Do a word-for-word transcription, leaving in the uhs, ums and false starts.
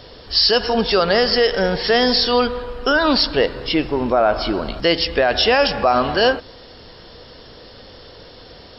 să funcționeze în sensul înspre circumvalațiunii. Deci pe aceeași bandă